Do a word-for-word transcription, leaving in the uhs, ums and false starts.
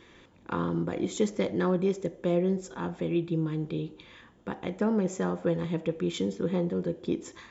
um, but it's just that nowadays the parents are very demanding. But I tell myself when I have the patience to handle the kids,